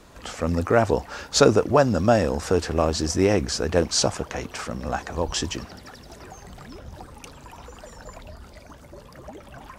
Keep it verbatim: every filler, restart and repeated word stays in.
from the gravel, so that when the male fertilises the eggs, they don't suffocate from lack of oxygen.